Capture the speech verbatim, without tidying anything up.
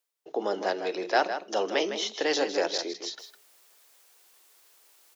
comandant militar d'almenys tres exèrcits.